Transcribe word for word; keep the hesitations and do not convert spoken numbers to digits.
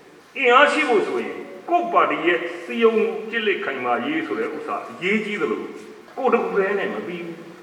အင်အားရှိဖို့ဆိုရင်ကိုယ့်ပါတီရဲ့စီယုံကြစ်လက်ခိုင်မာရေးဆိုတဲ့ဥစ္စာအရေးကြီးသလိုကိုယ်တကူတည်းနဲ့မပြီး